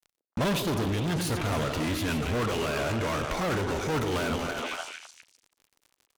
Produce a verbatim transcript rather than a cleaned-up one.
Most of the municipalities in Hordaland are part of the Hordaland